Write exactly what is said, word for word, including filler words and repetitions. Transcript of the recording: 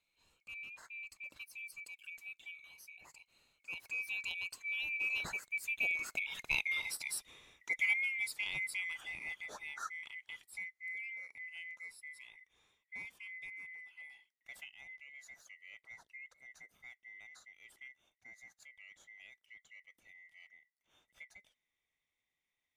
Kritik